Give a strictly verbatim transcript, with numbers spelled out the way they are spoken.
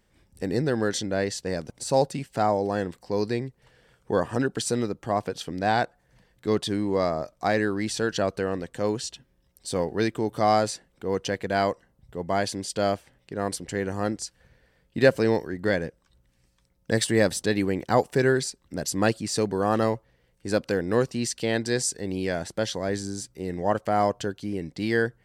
And in their merchandise, they have the Salty Fowl line of clothing, where one hundred percent of the profits from that go to uh, Eider Research out there on the coast. So really cool cause. Go check it out. Go buy some stuff. Get on some traded hunts. You definitely won't regret it. Next, we have Steady Wing Outfitters. That's Mikey Soberano. He's up there in northeast Kansas, and he uh, specializes in waterfowl, turkey, and deer.